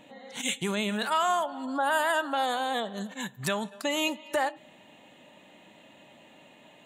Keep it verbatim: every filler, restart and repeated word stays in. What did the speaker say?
You ain't even on my mind. Don't think that